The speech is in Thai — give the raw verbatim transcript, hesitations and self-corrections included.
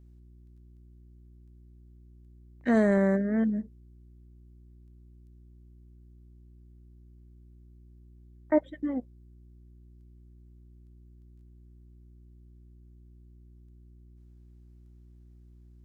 อ่าใช่ใช่